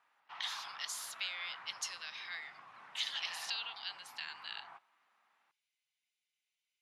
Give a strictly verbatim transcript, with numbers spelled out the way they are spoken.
um, a spirit into the home. I still don't understand that.